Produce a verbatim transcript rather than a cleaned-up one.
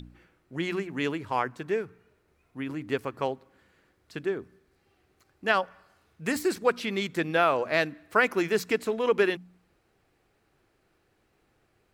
Really, really hard to do. Really difficult to do. Now, this is what you need to know, and frankly, this gets a little bit in